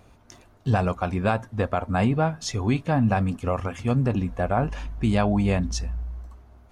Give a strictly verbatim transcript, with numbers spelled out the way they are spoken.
La localidad de Parnaíba se ubica en la microrregión del Litoral piauiense.